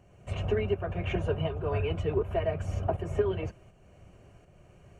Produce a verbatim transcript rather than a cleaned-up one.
Three different pictures of him going into FedEx facilities.